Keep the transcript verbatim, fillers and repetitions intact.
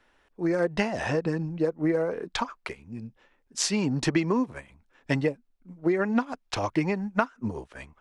We are dead, and yet we are talking, and seem to be moving, and yet we are not talking and not moving.